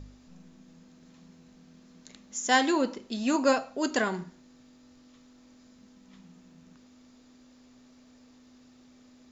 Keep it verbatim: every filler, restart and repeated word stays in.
салют юго утром